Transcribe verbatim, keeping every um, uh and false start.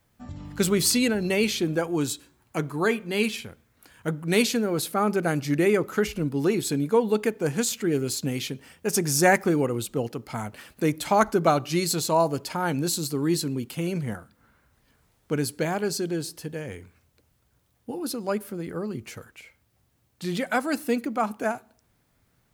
Because we've seen a nation that was a great nation, a nation that was founded on Judeo-Christian beliefs. And you go look at the history of this nation, that's exactly what it was built upon. They talked about Jesus all the time. This is the reason we came here. But as bad as it is today, what was it like for the early church? Did you ever think about that?